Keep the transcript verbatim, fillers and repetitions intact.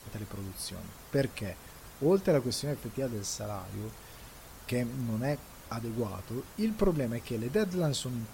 teleproduzioni, perché oltre alla questione effettiva del salario che non è adeguato, il problema è che le deadline sono